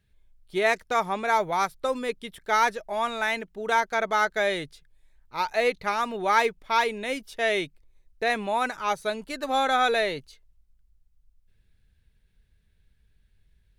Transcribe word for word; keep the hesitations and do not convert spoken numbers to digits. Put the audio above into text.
किएक तँ हमरा वास्तवमे किछु काज ऑनलाइन पूरा करबाक अछि आ एहिठाम वाइ फाइ नहि छैक तेँ मन आशङ्कित भऽ रहल अछि।